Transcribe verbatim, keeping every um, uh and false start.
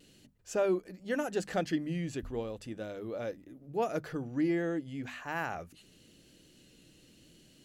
So you're not just country music royalty, though. Uh, what a career you have.